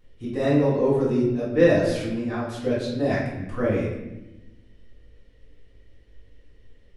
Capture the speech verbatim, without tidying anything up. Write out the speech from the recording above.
He dangled over the abyss from the outstretched neck and prayed.